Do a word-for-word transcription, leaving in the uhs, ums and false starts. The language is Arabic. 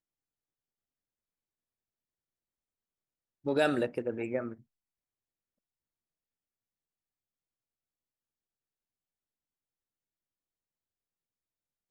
مجاملة كده بيجامل.